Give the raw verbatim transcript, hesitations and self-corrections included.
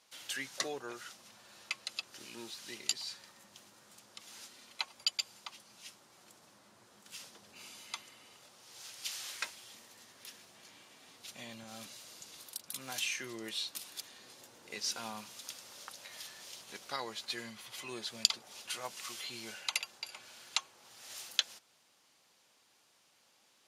three quarters to lose this. And uh, I'm not sure it's, it's um, the power steering fluid is going to drop through here.